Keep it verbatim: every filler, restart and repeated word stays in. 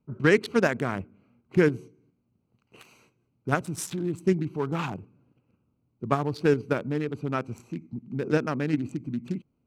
breaks for that guy, because that's a serious thing before God. The Bible says that many of us are not to seek, let not many of you seek to be teachers.